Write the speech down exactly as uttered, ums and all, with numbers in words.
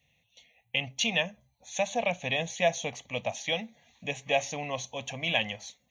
En China se hace referencia a su explotación desde hace unos ocho mil años.